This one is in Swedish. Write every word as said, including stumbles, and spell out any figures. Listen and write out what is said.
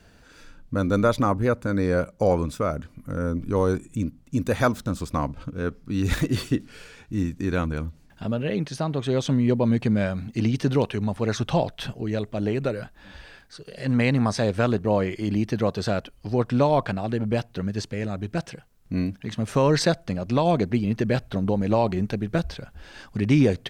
Men den där snabbheten är avundsvärd. Jag är in, inte hälften så snabb i, i, i, i den delen. Ja, men det är intressant också. Jag som jobbar mycket med elitidrott, hur man får resultat och hjälpa ledare. Så en mening man säger väldigt bra i elitidrott är så här att vårt lag kan aldrig bli bättre om inte spelarna blir bättre. Mm. Liksom en förutsättning att laget blir inte bättre om de i laget inte blir bättre. Och det är det jag